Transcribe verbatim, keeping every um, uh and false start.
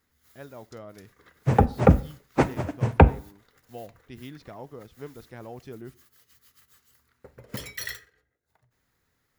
altafgørende plads i Davis-Cup-finalen, hvor det hele skal afgøres, hvem der skal have lov til at løfte.